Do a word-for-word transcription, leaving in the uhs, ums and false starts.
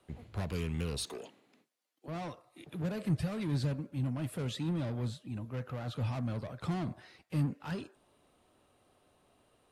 probably in middle school. Well, what I can tell you is that, you know, my first email was, you know, greg carrasco hotmail dot com. And I,